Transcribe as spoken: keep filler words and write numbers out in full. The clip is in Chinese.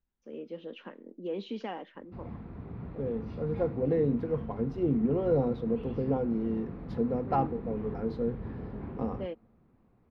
所以就是传延续下来传统。对，但是在国内，你这个环境、舆论啊，什么都会让你承担大部分的男生啊。对。